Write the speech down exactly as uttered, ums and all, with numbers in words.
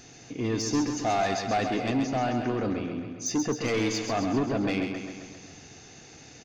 is synthesized by the enzyme glutamine, synthetase from glutamate.